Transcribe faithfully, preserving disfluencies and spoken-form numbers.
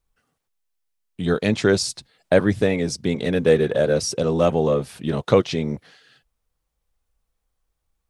your interest, everything is being inundated at us at a level of, you know, coaching